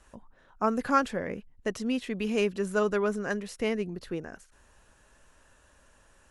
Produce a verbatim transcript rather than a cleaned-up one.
On the contrary, that Dmitri behaved as though there was an understanding between us.